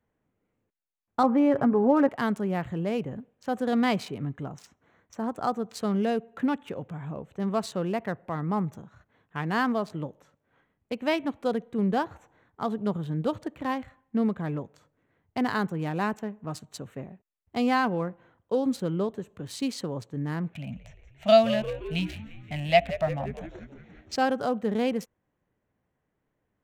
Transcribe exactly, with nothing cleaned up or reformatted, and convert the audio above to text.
Alweer een behoorlijk aantal jaar geleden zat er een meisje in mijn klas. Ze had altijd zo'n leuk knotje op haar hoofd en was zo lekker parmantig. Haar naam was Lot. Ik weet nog dat ik toen dacht, als ik nog eens een dochter krijg, noem ik haar Lot. En een aantal jaar later was het zover. En ja hoor, onze Lot is precies zoals de naam klinkt. Vrolijk, lief en lekker parmantig. Zou dat ook de reden zijn